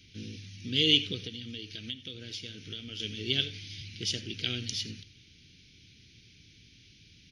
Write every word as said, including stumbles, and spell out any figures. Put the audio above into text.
médicos, tenían medicamentos gracias al programa Remediar que se aplicaba en ese entonces.